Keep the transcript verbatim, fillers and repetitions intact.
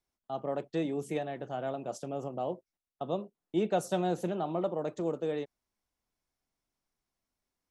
ആ product use ചെയ്യാനായിട്ട് ധാരാളം കസ്റ്റമേഴ്സ് ഉണ്ടാവും. അപ്പം ഈ കസ്റ്റമേഴ്സിന് നമ്മളുടെ പ്രൊഡക്റ്റ് കൊടുത്തു കഴിയുമ്പോൾ